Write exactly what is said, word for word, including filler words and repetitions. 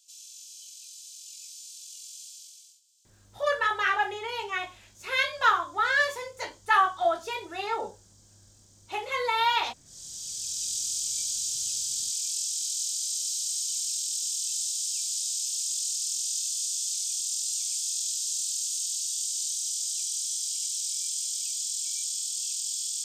พูดมาๆแบบนี้ได้ยังไงฉันบอกว่าฉันจะจองโอเชียนวิวเห็นทะเล